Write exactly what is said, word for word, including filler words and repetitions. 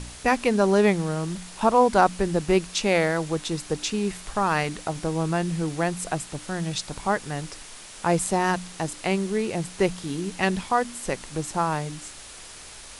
Back in the living room, huddled up in the big chair, which is the chief pride of the woman who rents us the furnished apartment, I sat as angry as Dickie, and heartsick besides.